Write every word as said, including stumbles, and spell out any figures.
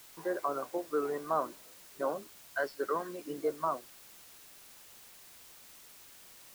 It is located on a Hugh Mound, known as the Romney Indian Mound.